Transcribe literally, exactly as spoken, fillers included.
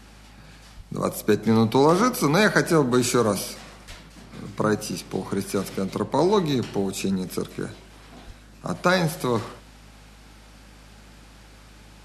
двадцать пять минут уложиться, но я хотел бы еще раз пройтись по христианской антропологии, по учению церкви о таинствах.